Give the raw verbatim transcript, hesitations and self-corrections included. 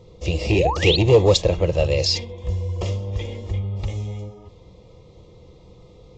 Fingir que vive vuestras verdades.